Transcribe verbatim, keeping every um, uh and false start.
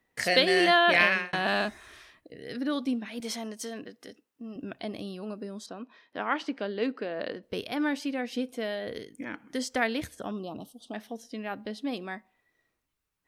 spelen. Uh, ja. En, uh, ik bedoel, die meiden zijn het, het, het en één jongen bij ons dan. De hartstikke leuke P M'ers die daar zitten. Ja. Dus daar ligt het allemaal niet aan. En volgens mij valt het inderdaad best mee. Maar